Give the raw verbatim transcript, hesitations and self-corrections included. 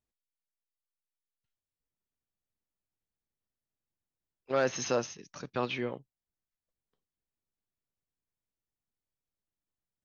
Ouais, c'est ça, c'est très perdu, hein.